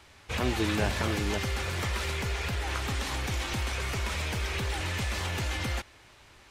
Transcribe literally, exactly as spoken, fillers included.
الحمد لله الحمد لله.